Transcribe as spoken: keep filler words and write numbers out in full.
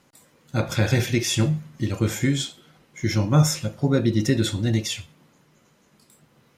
Après réflexion, il refuse, jugeant mince la probabilité de son élection.